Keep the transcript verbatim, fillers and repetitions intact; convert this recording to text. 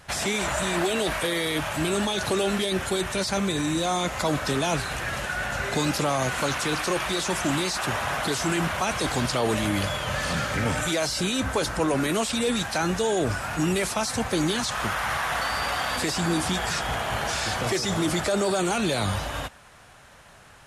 Sí, y bueno, eh, menos mal Colombia encuentra esa medida cautelar contra cualquier tropiezo funesto, que es un empate contra Bolivia. Y así, pues, por lo menos ir evitando un nefasto peñasco. ¿Qué significa? ¿Qué significa no ganarle a...